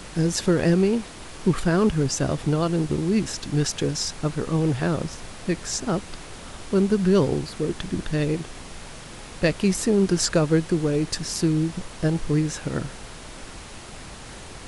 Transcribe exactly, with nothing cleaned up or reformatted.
As for Emmy, who found herself not in the least mistress of her own house, except when the bills were to be paid, Becky soon discovered the way to soothe and please her.